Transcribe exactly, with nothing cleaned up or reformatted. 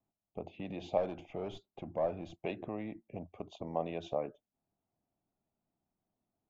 but he decided first to buy his bakery and put some money aside.